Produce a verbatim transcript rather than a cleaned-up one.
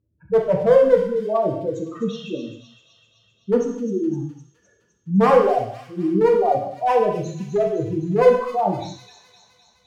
But the whole of your life as a Christian, listen to me now. My life and your life, all of us together who know Christ,